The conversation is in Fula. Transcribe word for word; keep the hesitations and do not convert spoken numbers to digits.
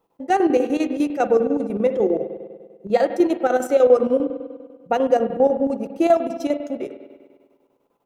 gande heedi kabaruuji météo yaltini parasewol mum bangal googuuji keewɗi ceettuɗe